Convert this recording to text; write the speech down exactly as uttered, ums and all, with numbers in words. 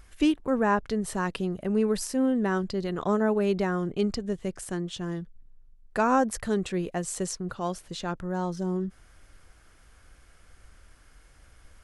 Feet were wrapped in sacking, and we were soon mounted and on our way down into the thick sunshine. God's country, as Sisson calls the Chaparral Zone.